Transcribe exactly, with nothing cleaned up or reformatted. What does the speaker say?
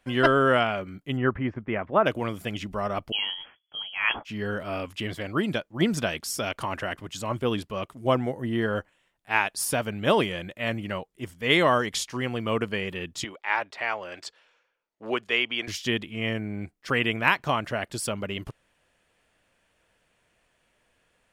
Your um, in your piece at The Athletic, one of the things you brought up last year of James Van Riemsdyk's uh, contract, which is on Philly's book, one more year at seven million dollars. And, you know, if they are extremely motivated to add talent, would they be interested in trading that contract to somebody?